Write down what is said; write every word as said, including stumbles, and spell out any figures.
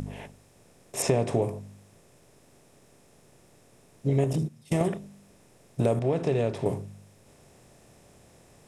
C'est à toi. Il m'a dit, tiens, la boîte, elle est à toi.